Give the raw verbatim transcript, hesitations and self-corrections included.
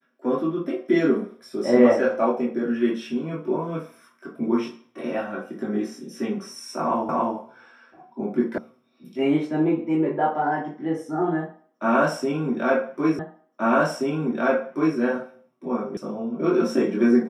quanto do tempero. Que se você não É, acertar o tempero direitinho, pô, fica com gosto de terra, fica meio sem, sem sal, sal, complicado. tem gente também que tem medo da panela de pressão, né? Ah, sim, ah, pois, ah, sim, ah, pois é. Pô, eu, eu sei, de vez em